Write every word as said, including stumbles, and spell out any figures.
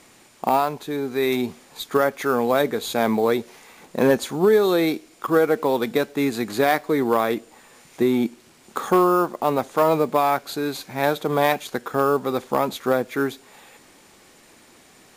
onto the stretcher and leg assembly, and it's really critical to get these exactly right. The curve on the front of the boxes has to match the curve of the front stretchers.